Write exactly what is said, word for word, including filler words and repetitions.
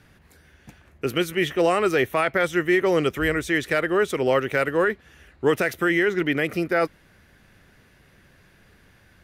This Mitsubishi Galant is a five passenger vehicle in the three hundred series category, so the larger category. Road tax per year is going to be nineteen thousand dollars.